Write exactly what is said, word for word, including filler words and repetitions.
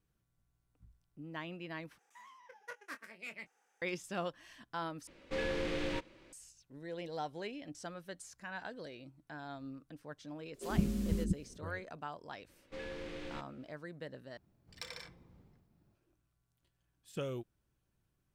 ninety-nine. So um, it's really lovely, and some of it's kind of ugly. Um, unfortunately, it's life. It is a story right. about life, um, every bit of it. So